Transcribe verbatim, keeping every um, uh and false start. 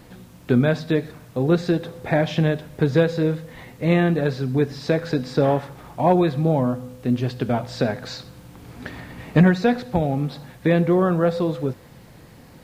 domestic, illicit, passionate, possessive, and, as with sex itself, always more than just about sex. In her sex poems, Van Doren wrestles with